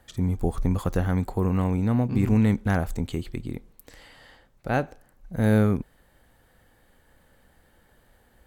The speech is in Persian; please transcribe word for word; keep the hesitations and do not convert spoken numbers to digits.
داشتیم میپختیم به خاطر همین کرونا و اینا، ما بیرون نرفتیم کیک بگیریم. بعد